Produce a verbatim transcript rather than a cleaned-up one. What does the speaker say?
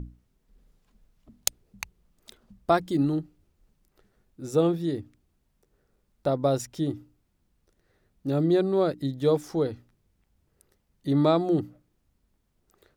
Paquinou, Janvier, Tabaski, Nyamienua Ijofwe, Imamu,